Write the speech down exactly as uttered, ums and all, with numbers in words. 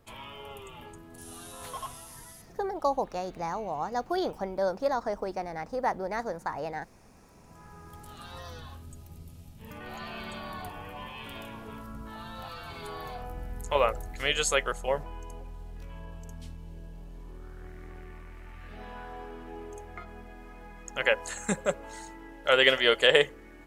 คือมันโกหกแกอีกแล้วเหรอแล้วผู้หญิงคนเดิมที่เราเคยคุยกันนะที่แบบดูน่าสงสัยนะHold on, can we just like reform? Okay. Are they gonna be okay?